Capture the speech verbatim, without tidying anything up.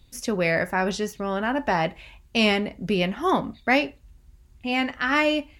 to wear if I was just rolling out of bed and being home, right? And I